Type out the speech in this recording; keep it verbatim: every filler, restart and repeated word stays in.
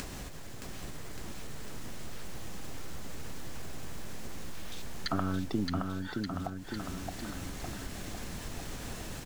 Ah, entendi. Ah, entendi. Ah, entendi.